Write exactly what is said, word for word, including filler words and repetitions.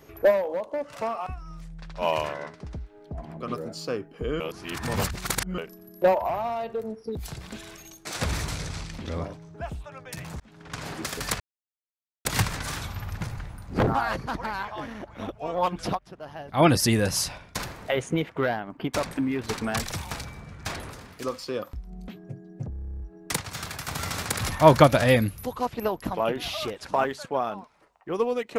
Whoa, what the fuck? Oh. Got nothing to say, poo. No, I didn't see. Really? Less than a minute. One top to the head. I want to see this. Hey, Sniff Graham, keep up the music, man. You love to see it. Oh god, the aim. Fuck off, you little cunt. Close shit. Close one. You're the one that killed.